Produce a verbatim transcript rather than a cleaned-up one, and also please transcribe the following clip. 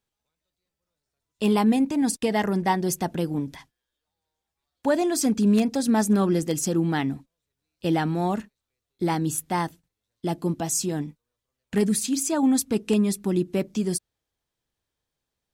En la mente nos queda rondando esta pregunta. ¿Pueden los sentimientos más nobles del ser humano, el amor, la amistad, la compasión, reducirse a unos pequeños polipéptidos